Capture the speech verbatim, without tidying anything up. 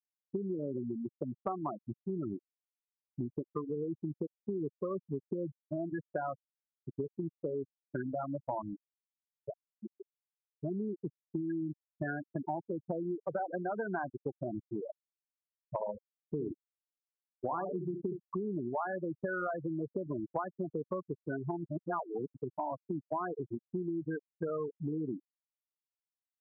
stimulating them with some sunlight and scenery. Keep it for relationships too, with both your kids and your spouse. To get them safe, turn down the volume. Any experienced parent can also tell you about another magical panacea called food. Why is the kid screaming? Why are they terrorizing their siblings? Why can't they focus during home hangout? Well, if they fall asleep, why is the teenager so moody?